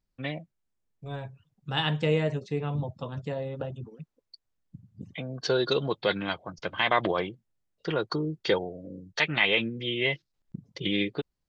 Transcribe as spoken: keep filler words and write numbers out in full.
đấy. Và mà anh chơi ờ, thường xuyên không? Một tuần anh chơi bao nhiêu buổi? Anh chơi cỡ một tuần là khoảng tầm hai ba buổi, tức là cứ kiểu cách ngày anh đi ấy thì cứ